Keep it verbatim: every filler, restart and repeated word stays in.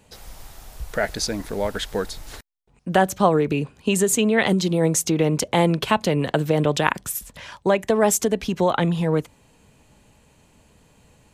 practicing for logger sports. That's Paul Reby. He's a senior engineering student and captain of the Vandal Jacks. Like the rest of the people I'm here with